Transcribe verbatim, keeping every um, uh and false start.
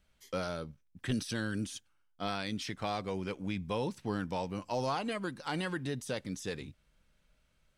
uh, concerns uh, in Chicago that we both were involved in. Although I never, I never did Second City.